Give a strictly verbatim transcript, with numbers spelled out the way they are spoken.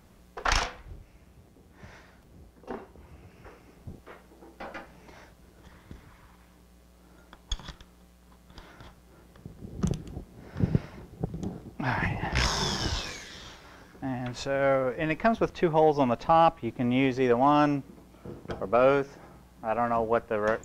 Alright, and so, and it comes with two holes on the top. You can use either one or both. I don't know what the